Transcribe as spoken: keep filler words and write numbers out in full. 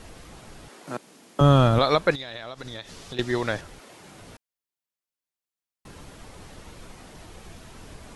เออแล้วแล้วเป็นไงแล้วเป็นไงรีวิวหน่อย